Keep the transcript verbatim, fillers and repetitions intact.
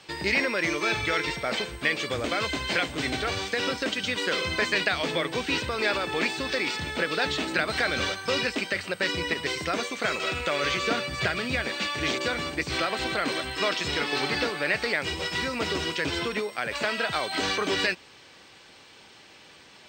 Irina Marinova, Георги Спасов, Ненчо Балабанов, Здравко Димитров, Стефан Сънчеджиев Сърл. Песента Отбор Гуфи изпълнява Борис Солтарийски. Преводач Здрава Каменова. Български текст на песните Десислава Софранова. Тон режисьор Стамен Янев. Режисьор Десислава Софранова. Творчески ръководител Венета Янкова. Филмът е озвучен в студио Александра Аудио. Продуцент